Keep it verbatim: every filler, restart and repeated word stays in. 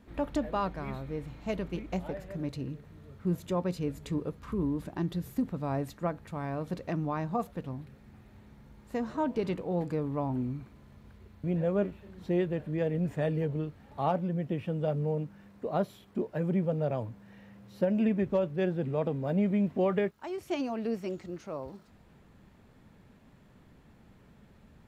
Doctor Bhargav is head of the Ethics Committee, whose job it is to approve and to supervise drug trials at M Y Hospital. So how did it all go wrong? We never say that we are infallible. Our limitations are known to us, to everyone around. Suddenly, because there is a lot of money being poured in. Are you saying you're losing control?